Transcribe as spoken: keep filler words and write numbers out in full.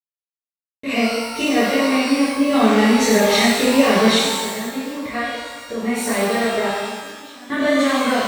है कि अगर मैंने अपनी ऑनलाइन सुरक्षा के लिए आवश्यक कदम नहीं उठाए तो मैं साइबर अपराधी का निशाना बन जाऊंगा।